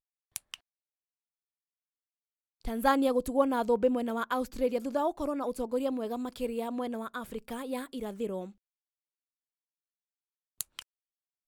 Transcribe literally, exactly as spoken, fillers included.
Tanzania gũtugwo na thũmbĩ mwena wa Australia thutha wa gũkorwo na ũtongoria mwega makĩria mwena wa Afrika ya irathĩro.